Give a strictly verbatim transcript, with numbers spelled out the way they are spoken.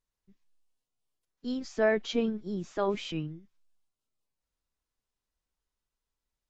E searching 亦搜寻